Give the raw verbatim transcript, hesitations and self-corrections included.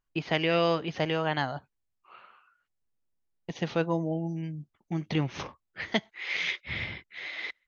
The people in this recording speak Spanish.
y salió, y salió ganador. Ese fue como un, un triunfo.